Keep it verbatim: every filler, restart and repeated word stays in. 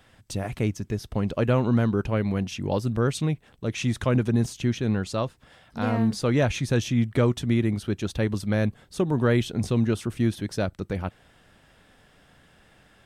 decades at this point. I don't remember a time when she wasn't personally. Like, she's kind of an institution in herself. Um, yeah. So yeah, she says she'd go to meetings with just tables of men. Some were great and some just refused to accept that they had